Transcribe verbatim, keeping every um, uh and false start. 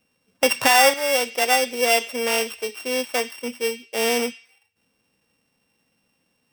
It's probably a good idea to merge the two substances in